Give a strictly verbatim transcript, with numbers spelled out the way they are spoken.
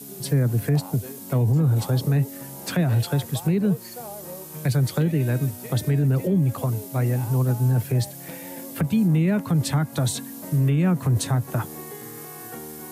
til at ved festen. Der var et hundrede og halvtreds med. treoghalvtreds blev smittet. Altså en tredjedel af dem var smittet med omikron-varianten under den her fest. Fordi nære kontakters nære kontakter